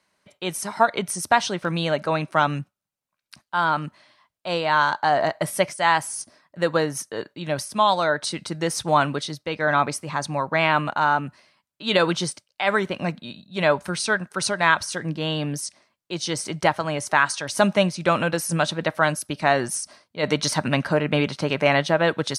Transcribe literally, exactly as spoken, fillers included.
it's hard. It's especially for me, like going from um a uh, a, a six S that was uh, you know smaller to to this one, which is bigger and obviously has more RAM. Um, you know, it just everything like you know for certain for certain apps, certain games. It's just, it definitely is faster. Some things you don't notice as much of a difference because, you know, they just haven't been coded maybe to take advantage of it, which is